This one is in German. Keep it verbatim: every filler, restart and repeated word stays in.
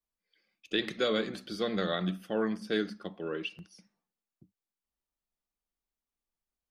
Ich denke dabei insbesondere an die Foreign Sales Corporations.